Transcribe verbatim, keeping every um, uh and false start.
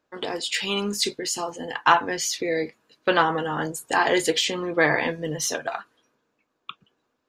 As training supercells and atmospheric phenomena that is extremely rare in Minnesota.